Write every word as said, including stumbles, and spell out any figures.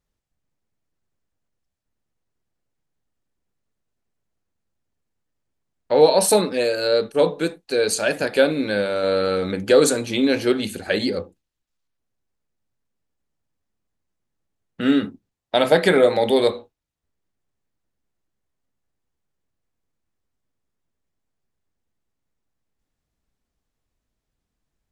هو اصلا آه، براد بيت آه، ساعتها كان آه، متجوز انجلينا جولي في الحقيقه. امم انا فاكر الموضوع ده.